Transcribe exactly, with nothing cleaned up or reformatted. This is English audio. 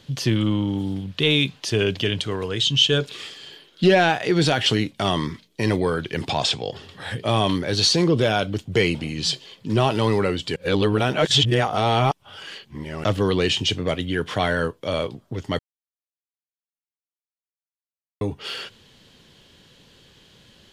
to date, to get into a relationship? Yeah, it was actually, um, in a word, impossible. Right. Um, as a single dad with babies, not knowing what I was doing, yeah, you know, I have a relationship about a year prior uh, with my.